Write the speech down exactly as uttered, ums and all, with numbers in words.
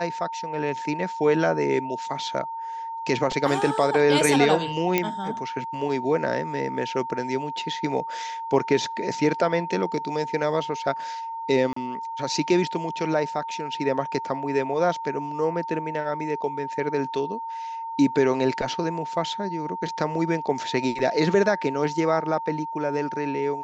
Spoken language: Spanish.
live action en el cine fue la de Mufasa, que es básicamente ah, el padre del Rey León, muy, pues es muy buena, ¿eh? me, me sorprendió muchísimo, porque es que, ciertamente lo que tú mencionabas, o sea, eh, o sea, sí que he visto muchos live actions y demás que están muy de modas, pero no me terminan a mí de convencer del todo. Y pero en el caso de Mufasa yo creo que está muy bien conseguida. Es verdad que no es llevar la película del Rey León